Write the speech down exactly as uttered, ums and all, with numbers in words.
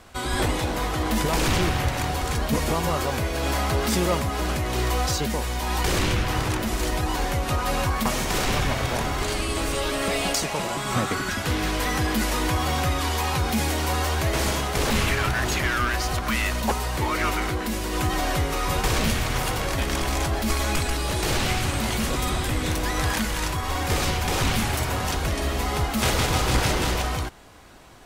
Round two. Pertama round. Serang. Sifo. Sifo. Counter-terrorists win.